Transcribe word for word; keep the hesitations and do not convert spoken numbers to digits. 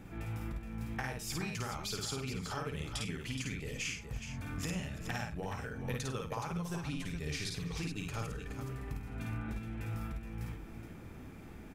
Add three drops of sodium carbonate to your Petri dish. Then add water until the bottom of the Petri dish is completely covered.